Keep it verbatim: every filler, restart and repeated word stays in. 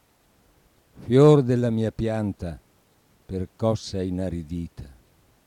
Fior della mia pianta, percossa e inaridita,